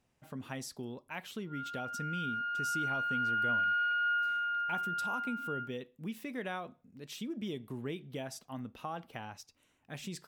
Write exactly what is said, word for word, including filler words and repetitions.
from high school actually reached out to me to see how things are going. After talking for a bit, we figured out that she would be a great guest on the podcast, as she's